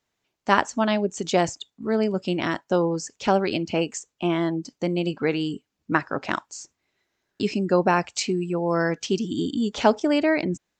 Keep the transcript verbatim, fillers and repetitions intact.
That's when I would suggest really looking at those calorie intakes and the nitty-gritty macro counts. You can go back to your T D E E calculator and